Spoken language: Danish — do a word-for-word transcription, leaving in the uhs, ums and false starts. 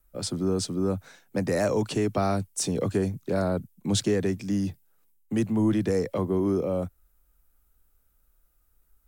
og så videre, og så videre. Men det er okay bare at tænke, okay, jeg, måske er det ikke lige mit mood i dag at gå ud og